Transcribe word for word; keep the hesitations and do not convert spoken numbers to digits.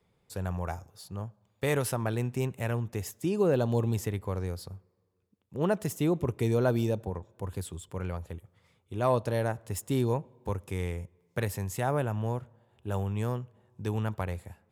enamorados, ¿no? Pero San Valentín era un testigo del amor misericordioso. Una testigo porque dio la vida por, por Jesús, por el Evangelio. Y la otra era testigo porque presenciaba el amor, la unión de una pareja.